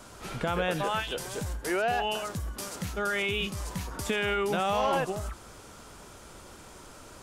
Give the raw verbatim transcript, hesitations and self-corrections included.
Coming. Five, four, three, two, no. one.